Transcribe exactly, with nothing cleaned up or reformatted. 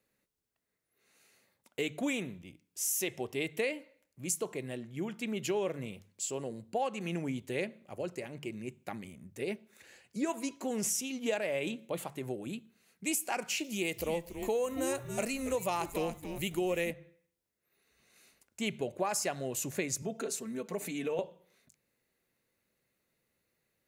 E quindi, se potete, visto che negli ultimi giorni sono un po' diminuite, a volte anche nettamente, io vi consiglierei, poi fate voi, di starci dietro, dietro con rinnovato, rinnovato vigore. Tipo, qua siamo su Facebook, sul mio profilo,